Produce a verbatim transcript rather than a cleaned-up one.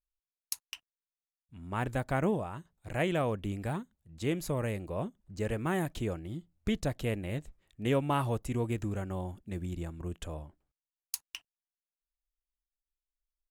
Martha Karua, Raila Odinga, James Orengo, Jeremiah Kioni, Peter Kenneth nĩo mahotirwo gĩthurano nĩ William Ruto.